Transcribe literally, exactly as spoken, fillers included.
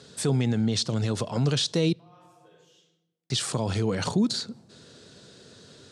Veel minder mist dan in heel veel andere steden. Het is vooral heel erg goed.